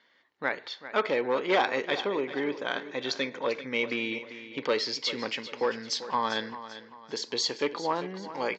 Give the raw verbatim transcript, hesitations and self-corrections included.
Right. Okay, well, yeah, I, I totally agree with that. I just think, like, maybe he places too much importance on the specific one, like,